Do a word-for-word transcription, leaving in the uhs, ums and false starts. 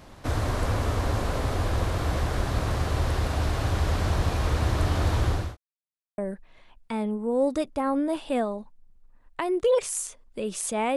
And rolled it down the hill. And this, they said,